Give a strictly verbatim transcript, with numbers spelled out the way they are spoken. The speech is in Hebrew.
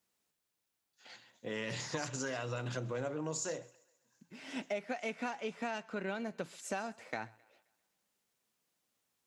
אז אנחנו בואי נעביר נושא. איך הקורונה תופסה אותך?